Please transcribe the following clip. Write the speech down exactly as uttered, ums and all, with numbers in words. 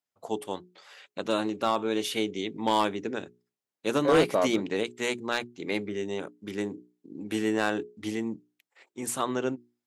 Koton. Ya da hani daha böyle şey diyeyim, mavi değil mi? Ya da Evet Nike abi. diyeyim direkt. Direkt Nike diyeyim. En bilini, bilin, bilinen, bilin insanların